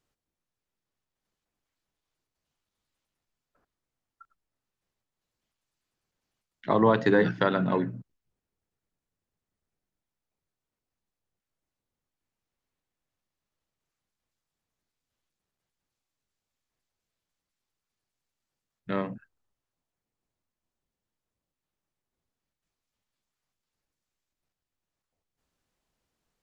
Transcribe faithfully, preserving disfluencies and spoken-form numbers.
اه الوقت ضيق فعلا قوي. اه.